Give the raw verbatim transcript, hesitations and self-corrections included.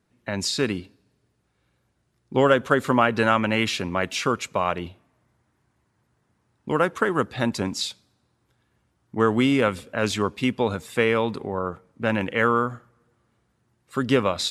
and city. Lord, I pray for my denomination, my church body. Lord, I pray repentance where we have, as your people have failed or been in error. Forgive us.